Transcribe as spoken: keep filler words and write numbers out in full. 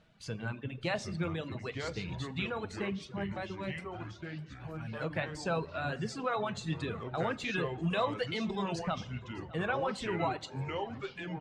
So I'm going to guess he's going to be on the Witch stage. Do you know what stage he's playing, by the way? Okay, so uh, this is what I want you to do. I want you to know the emblem's coming, and then I want you to watch